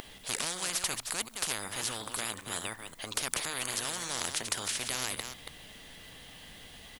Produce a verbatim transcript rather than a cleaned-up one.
He always took good care of his old grandmother and kept her in his own lodge until she died.